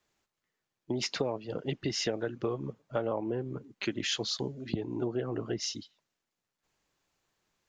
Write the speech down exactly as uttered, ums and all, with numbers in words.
Une histoire vient épaissir l'album alors même que les chansons viennent nourrir le récit.